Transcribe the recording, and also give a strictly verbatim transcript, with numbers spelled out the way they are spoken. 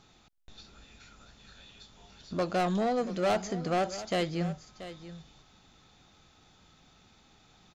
богомолов двадцать двадцать один